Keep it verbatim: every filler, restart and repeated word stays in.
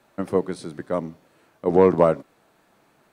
Focus has become a worldwide